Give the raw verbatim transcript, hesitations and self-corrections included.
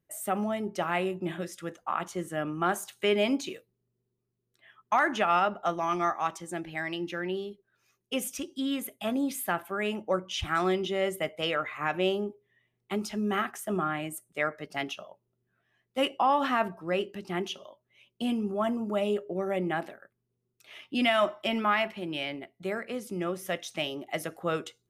someone diagnosed with autism must fit into. Our job along our autism parenting journey is to ease any suffering or challenges that they are having and to maximize their potential. They all have great potential in one way or another. You know, in my opinion, there is no such thing as a quote,